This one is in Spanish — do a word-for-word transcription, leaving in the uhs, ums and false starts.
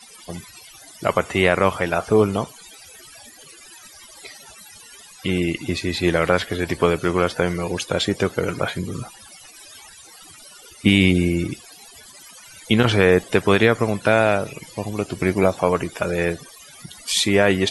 la pastilla roja y la azul, ¿no? Y, y sí, sí, la verdad es que ese tipo de películas también me gusta, así tengo que verlas sin duda. Y, y no sé, te podría preguntar, por ejemplo, tu película favorita, de si hay